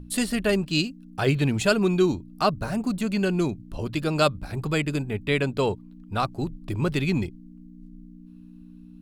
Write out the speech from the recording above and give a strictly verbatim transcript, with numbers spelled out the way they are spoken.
చేసే టైంకి ఐదు నిమిషాల ముందు ఆ బ్యాంకు ఉద్యోగి నన్ను భౌతికంగా బ్యాంకు బయటకు నెట్టేయడంతో నాకు దిమ్మ తిరిగింది.